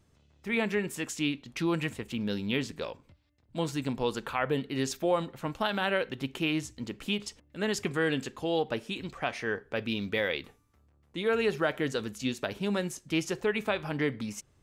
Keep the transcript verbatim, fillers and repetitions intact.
three hundred sixty to two hundred fifty million years ago. Mostly composed of carbon, it is formed from plant matter that decays into peat and then is converted into coal by heat and pressure by being buried. The earliest records of its use by humans dates to thirty-five hundred B C.